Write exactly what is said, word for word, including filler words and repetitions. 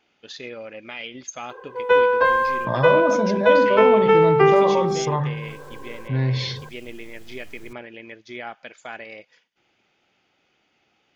sei ore, ma è il fatto che poi dopo un giro di quattro cinque sei ore difficilmente ti viene, ti viene l'energia, ti rimane l'energia per fare